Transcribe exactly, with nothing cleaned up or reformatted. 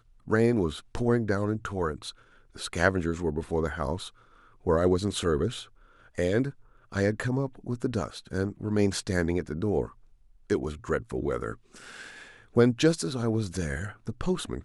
Rain was pouring down in torrents. The scavengers were before the house, where I was in service, and I had come up with the dust and remained standing at the door. It was dreadful weather, when just as I was there, the postman